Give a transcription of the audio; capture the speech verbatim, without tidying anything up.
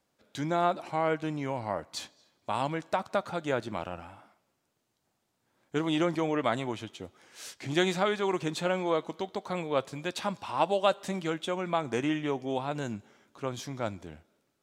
Do not harden your heart. 마음을 딱딱하게 하지 말아라. 여러분 이런 경우를 많이 보셨죠? 굉장히 사회적으로 괜찮은 것 같고 똑똑한 것 같은데 참 바보 같은 결정을 막 내리려고 하는 그런 순간들.